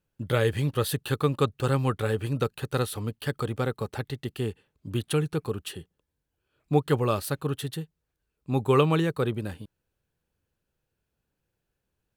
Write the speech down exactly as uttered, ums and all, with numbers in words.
Driving ପ୍ରଶିକ୍ଷକଙ୍କ ଦ୍ୱାରା ମୋ driving ଦକ୍ଷତାର ସମୀକ୍ଷା କରିବାର କଥାଟି ଟିକେ ବିଚଳିତ କରୁଛି। ମୁଁ କେବଳ ଆଶା କରୁଛି ଯେ ମୁଁ ଗୋଳମାଳିଆ କରିବି ନାହିଁ।